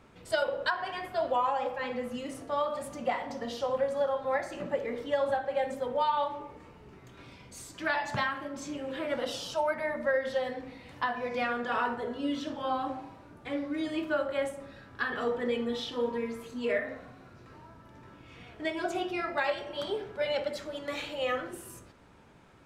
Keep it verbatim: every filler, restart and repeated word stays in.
So up against the wall I find is useful just to get into the shoulders a little more, so you can put your heels up against the wall, stretch back into kind of a shorter version of your down dog than usual, and really focus on opening the shoulders here. And then you'll take your right knee, bring it between the hands,